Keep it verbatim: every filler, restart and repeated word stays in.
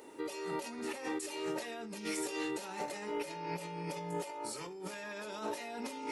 und hätte er nicht, da erkennen, so wär er nie.